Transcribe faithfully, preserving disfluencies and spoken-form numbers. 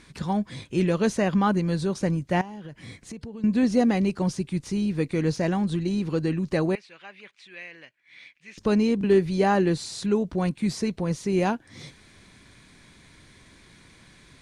Macron et le resserrement des mesures sanitaires, c'est pour une deuxième année consécutive que le Salon du livre de l'Outaouais sera virtuel. Disponible via le slow point q c point c a,